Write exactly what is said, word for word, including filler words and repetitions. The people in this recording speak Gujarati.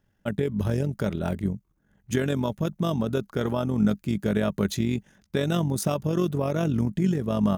માટે ભયંકર લાગ્યું. જેણે મફતમાં મદદ કરવાનું નક્કી કર્યા પછી તેના મુસાફરો દ્વારા લૂંટી લેવામાં